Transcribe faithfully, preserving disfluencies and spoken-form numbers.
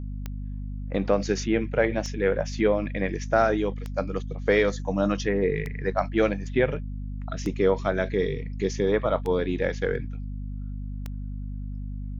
Entonces siempre hay una celebración en el estadio, presentando los trofeos y como una noche de campeones de cierre. Así que ojalá que, que se dé para poder ir a ese evento.